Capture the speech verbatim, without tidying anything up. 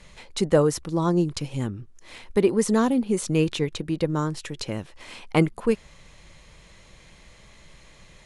to those belonging to him, but it was not in his nature to be demonstrative and quick